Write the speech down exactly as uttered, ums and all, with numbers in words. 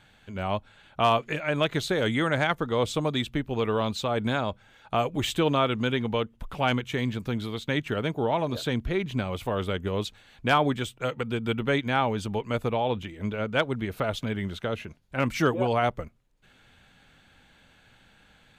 now. Uh, and like I say, a year and a half ago, some of these people that are on side now, uh, we're still not admitting about climate change and things of this nature. I think we're all on the yeah. same page now as far as that goes. Now we just, uh, the, the debate now is about methodology, and uh, that would be a fascinating discussion. And I'm sure it yeah. will happen.